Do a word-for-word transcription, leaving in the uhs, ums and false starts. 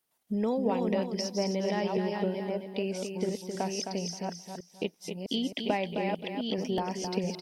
No wonder this vanilla yogurt tastes disgusting. Its eat by date is last year.